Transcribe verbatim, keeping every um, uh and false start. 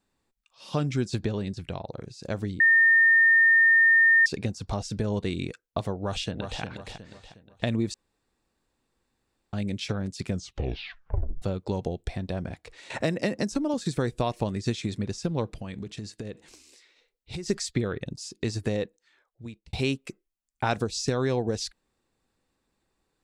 hundreds of billions of dollars every year against the possibility of a Russian, Russian attack. Russian, Russian, and we've buying insurance against the global pandemic. And, and and someone else who's very thoughtful on these issues made a similar point, which is that his experience is that we take adversarial risk